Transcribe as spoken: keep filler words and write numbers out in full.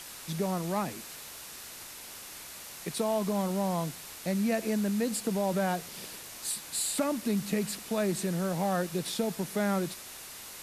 has gone right. It's all gone wrong. And yet in the midst of all that, something takes place in her heart that's so profound. It's